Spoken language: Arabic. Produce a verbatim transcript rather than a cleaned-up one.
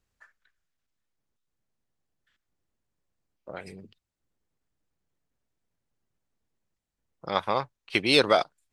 طيب. اها، كبير بقى.